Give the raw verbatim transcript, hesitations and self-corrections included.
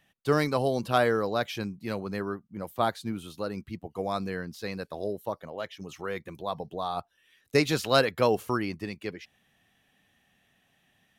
during the whole entire election, you know, when they were, you know, Fox News was letting people go on there and saying that the whole fucking election was rigged and blah, blah, blah. They just let it go free and didn't give a shit.